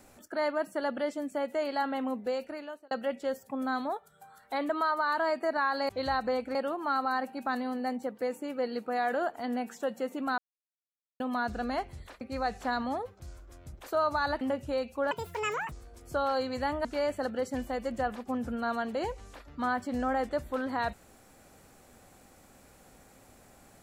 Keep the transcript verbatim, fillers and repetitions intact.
Subscriber celebrations అయితే ఇలా మేము బేకరీలో సెలబ్రేట్ చేసుకున్నాము. అండ్ మా వారు అయితే రాలేదు, ఇలా బేకరీ మా వారికి పని ఉందని చెప్పేసి వెళ్ళిపోయాడు. అండ్ నెక్స్ట్ వచ్చేసి మా మాత్రమే వచ్చాము. సో వాళ్ళ కేక్ కూడా సో ఈ విధంగా సెలబ్రేషన్స్ అయితే జరుపుకుంటున్నామండి. మా చిన్నోడైతే ఫుల్ హ్యాపీ.